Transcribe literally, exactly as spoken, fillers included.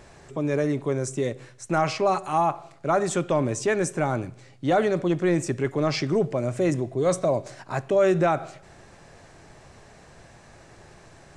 Nereljin koja nas je snašla, a radi se o tome, s jedne strane, javljaju nam poljoprivrednici preko naših grupa na Facebooku i ostalo, a to je da